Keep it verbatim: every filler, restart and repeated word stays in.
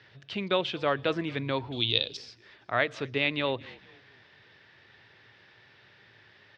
King Belshazzar doesn't even know who he is. All right, so Daniel